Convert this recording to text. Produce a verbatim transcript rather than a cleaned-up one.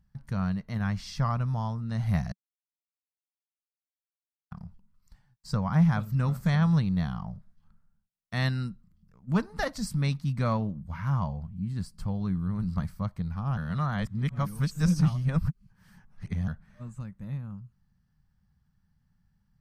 gun and I shot them all in the head. So I have no family now. And wouldn't that just make you go, wow, you just totally ruined my fucking heart. And I nick up this. Yeah. I was like, damn.